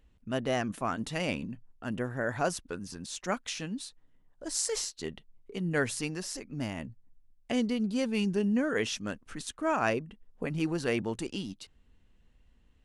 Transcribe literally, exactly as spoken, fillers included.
Madame Fontaine, under her husband's instructions, assisted in nursing the sick man and in giving the nourishment prescribed when he was able to eat.